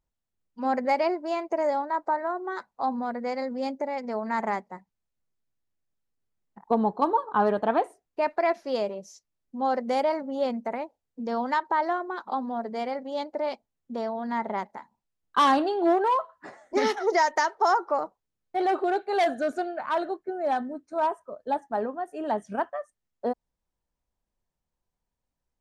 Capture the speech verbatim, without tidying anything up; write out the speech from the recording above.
¿Morder el vientre de una paloma o morder el vientre de una rata? ¿Cómo, cómo? A ver, otra vez. ¿Qué prefieres? ¿Morder el vientre de una paloma o morder el vientre de una rata? ¡Ay, ninguno! Yo tampoco. Te lo juro que las dos son algo que me da mucho asco. Las palomas y las ratas.